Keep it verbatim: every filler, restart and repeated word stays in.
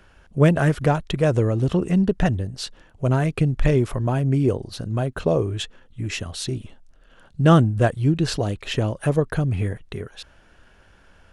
When I've got together a little independence, when I can pay for my meals and my clothes, you shall see. None that you dislike shall ever come here, dearest.